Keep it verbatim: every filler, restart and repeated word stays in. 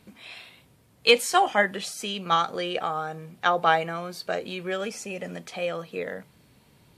It's so hard to see motley on albinos, but you really see it in the tail here.